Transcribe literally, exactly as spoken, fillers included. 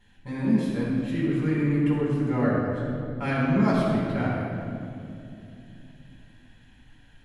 In an instant she was leading me towards the gardens. I must be tied.